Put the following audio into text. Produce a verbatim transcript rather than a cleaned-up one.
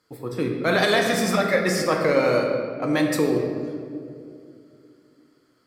Four four two. Unless this is like a this is like a a mental